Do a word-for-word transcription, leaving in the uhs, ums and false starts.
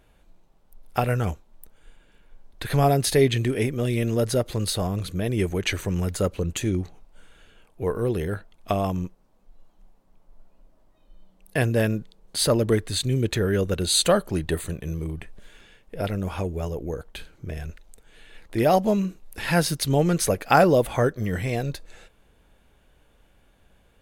I don't know. To come out on stage and do eight million Led Zeppelin songs, many of which are from Led Zeppelin two or earlier, um, and then celebrate this new material that is starkly different in mood. I don't know how well it worked, man. The album has its moments, like I love Heart in Your Hand.